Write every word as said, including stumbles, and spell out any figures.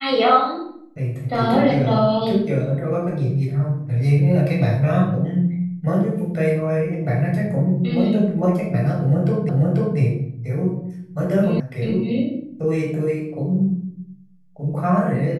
Hay vậy ông? thì, thì, thì Trời trước ơi là giờ trước trời. giờ đâu có kinh nghiệm gì đâu, tự nhiên ấy là cái bạn đó cũng mới vô công ty thôi, bạn đó chắc cũng mới tốt Ừ. mới chắc bạn đó cũng mới tốt mới tốt nghiệp, kiểu mới tới công, Ừ. kiểu Ừ. tôi tôi cũng cũng khó rồi để